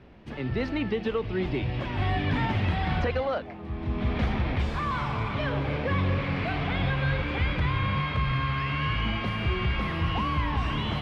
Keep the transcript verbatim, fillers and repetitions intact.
in Disney Digital three D. Take a look.